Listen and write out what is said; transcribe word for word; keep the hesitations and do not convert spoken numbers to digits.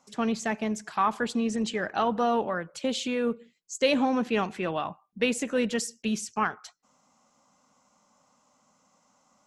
twenty seconds, cough or sneeze into your elbow or a tissue. Stay home if you don't feel well. Basically, just be smart.